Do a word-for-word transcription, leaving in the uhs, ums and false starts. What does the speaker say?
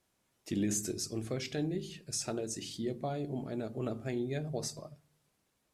Die Liste ist unvollständig, es handelt sich hierbei um eine unabhängige Auswahl.